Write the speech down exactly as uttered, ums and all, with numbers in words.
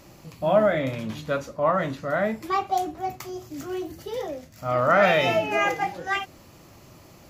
Orange. That's orange, right? My favorite is green too. All right.